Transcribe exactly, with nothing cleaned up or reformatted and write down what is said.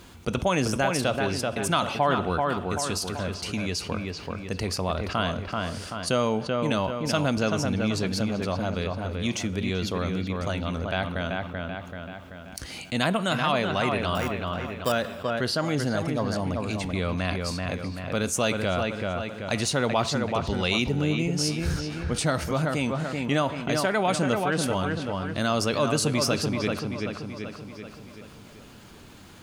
But the point is, but the that, point stuff is, that is, stuff it's not hard it's not work. Hard work. It's just kind of tedious work, work that takes a lot of time. time. So, so, you know, you know sometimes, sometimes I listen to music, sometimes I'll have a, a YouTube videos or a movie playing on in the background. And I don't know how I light it on, but for some reason, I think I was on like H B O Max. But it's like, I just started watching the Blade movies, which are fucking, you know, I started watching the first one, and I was like, oh, this will be like some good.